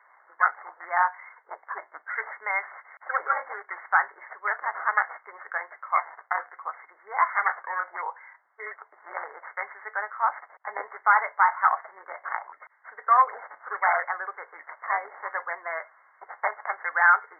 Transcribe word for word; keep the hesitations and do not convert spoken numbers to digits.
once a year. It could be Christmas. So what you want to do with this fund is to work out how much things are going to cost over the course of the year, how much all of your big yearly expenses are going to cost, and then divide it by how often you get paid. So the goal is to put away a little bit each pay so that when the expense comes around each